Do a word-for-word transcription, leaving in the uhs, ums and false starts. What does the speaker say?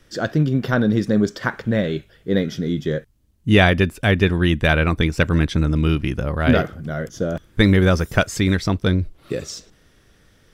I think in canon his name was Takne in ancient Egypt. Yeah, I did I did read that. I don't think it's ever mentioned in the movie, though, right? No, no. It's, uh... I think maybe that was a cutscene or something. Yes.